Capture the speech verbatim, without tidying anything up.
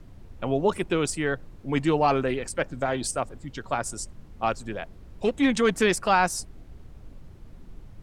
And we'll look at those here when we do a lot of the expected value stuff in future classes uh, to do that. Hope you enjoyed today's class.